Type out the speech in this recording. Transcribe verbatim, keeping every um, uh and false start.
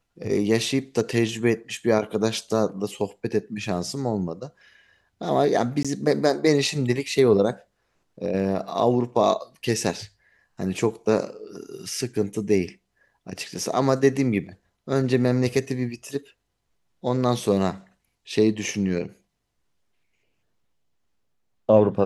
E, yaşayıp da tecrübe etmiş bir arkadaşla da sohbet etme şansım olmadı. Ama yani biz, ben, ben beni şimdilik şey olarak e, Avrupa keser. Hani çok da e, sıkıntı değil açıkçası. Ama dediğim gibi önce memleketi bir bitirip ondan sonra şeyi düşünüyorum. Avrupa